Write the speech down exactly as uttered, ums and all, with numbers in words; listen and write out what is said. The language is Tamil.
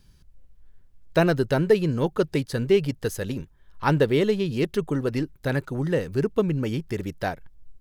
தனது தந்தையின் நோக்கத்தைச் சந்தேகித்த சலீம், அந்த வேலையை ஏற்றுக்கொள்வதில் தனக்கு உள்ள விருப்பமின்மையைத் தெரிவித்தார்.